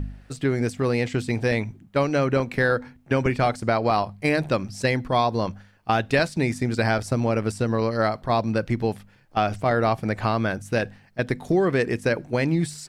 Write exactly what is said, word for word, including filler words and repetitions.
is doing this really interesting thing. Don't know, don't care. Nobody talks about WoW. Anthem, same problem. Uh, Destiny seems to have somewhat of a similar uh, problem that people uh, fired off in the comments, that at the core of it, it's that when you